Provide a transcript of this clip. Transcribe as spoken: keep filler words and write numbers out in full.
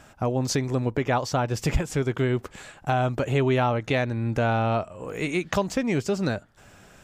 Uh, once England were big outsiders to get through the group, um, but here we are again, and uh, it, it continues, doesn't it?